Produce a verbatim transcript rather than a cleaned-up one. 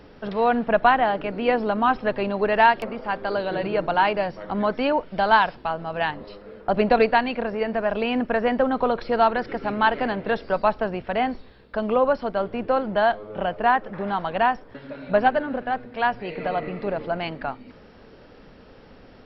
Esbón prepara aquest dies la mostra que inaugurarà aquest dissabte a la Galeria Palaires amb motiu de l'Art Palma Branch. El pintor britànic resident a Berlín presenta una col·lecció d'obres que s'emmarquen en tres propostes diferents que engloba sota el títol de Retrat d'un home gras, basat en un retrat clàssic de la pintura flamenca.